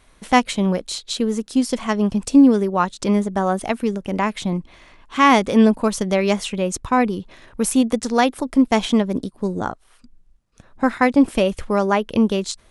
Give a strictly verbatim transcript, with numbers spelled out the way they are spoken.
affection which she was accused of having continually watched in Isabella's every look and action, had, in the course of their yesterday's party, received the delightful confession of an equal love. Her heart and faith were alike engaged.